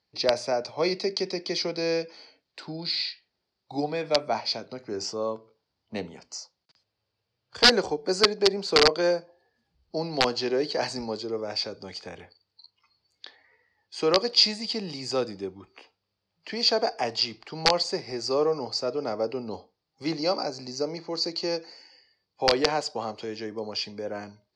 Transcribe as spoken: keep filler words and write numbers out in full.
جسدهای تکه تکه شده توش گمه و وحشتناک به حساب نمیاد. خیلی خوب، بذارید بریم سراغ اون ماجرایی که از این ماجرا وحشتناک تره. سراغ چیزی که لیزا دیده بود. توی شب عجیب تو مارس هزار و نهصد و نود و نه ویلیام از لیزا میپرسه که پایه هست با هم تا یه جایی با ماشین برن.